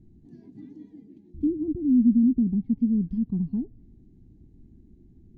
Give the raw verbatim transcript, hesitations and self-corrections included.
তিন ঘন্টার এই অভিযানে তার বাসা থেকে উদ্ধার করা হয়